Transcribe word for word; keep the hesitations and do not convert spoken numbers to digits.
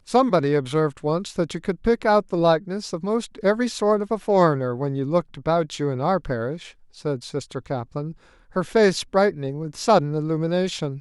Somebody observed once that you could pick out the likeness of most every sort of a foreigner when you looked about you in our parish, said Sister Caplan, her face brightening with sudden illumination.